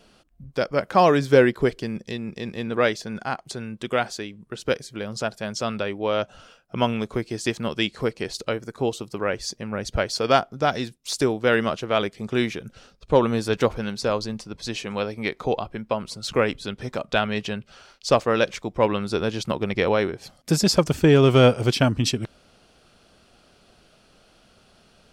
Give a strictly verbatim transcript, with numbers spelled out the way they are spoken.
that that car is very quick in, in, in, in the race, and Abt and Di Grassi, respectively, on Saturday and Sunday, were among the quickest, if not the quickest, over the course of the race in race pace. So that that is still very much a valid conclusion. The problem is they're dropping themselves into the position where they can get caught up in bumps and scrapes and pick up damage and suffer electrical problems that they're just not going to get away with. Does this have the feel of a of a championship?